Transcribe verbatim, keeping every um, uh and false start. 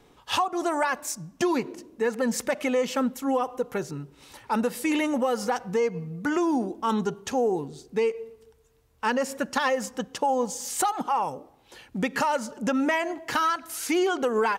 How do the rats do it? There's been speculation throughout the prison. And the feeling was that they blew on the toes. They anesthetized the toes somehow, because the men can't feel the rat